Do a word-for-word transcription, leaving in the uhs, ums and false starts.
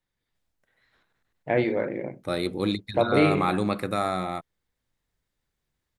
ايوه ايوه. طيب قول لي طب كده ايه؟ معلومة كده.